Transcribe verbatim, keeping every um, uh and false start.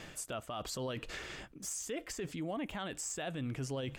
stuff up. So like six, if you want to count it seven, because like